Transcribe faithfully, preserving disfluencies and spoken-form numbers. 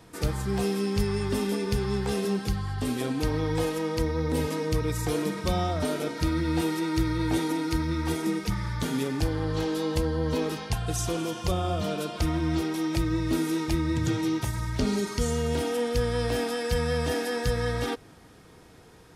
Así, mi amor es solo para ti. Mi amor es solo para ti. Mujer.